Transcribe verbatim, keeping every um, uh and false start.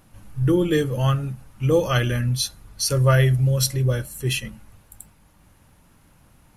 Do live on low islands, survive mostly by fishing.